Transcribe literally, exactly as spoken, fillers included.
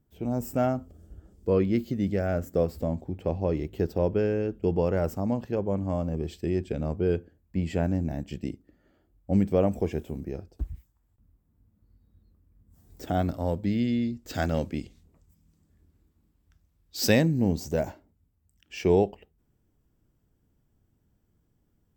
تون هستم با یکی دیگه از داستان کوتاهای کتاب دوباره از همان خیابان‌ها نوشته جناب بیژن نجدی. امیدوارم خوشتون بیاد. تنابی تنابی. سن نوزده. شغل